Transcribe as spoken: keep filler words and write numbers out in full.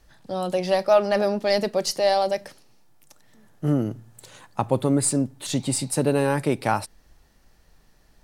No, takže jako nevím úplně ty počty, ale tak... Hmm. A potom myslím tři tisíce jde na nějaký cast.